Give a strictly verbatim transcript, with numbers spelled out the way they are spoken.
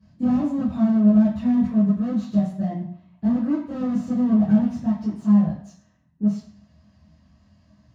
The eyes in the parlor were not turned toward the bridge just then, and the group there was sitting in unexpectant silence. Mister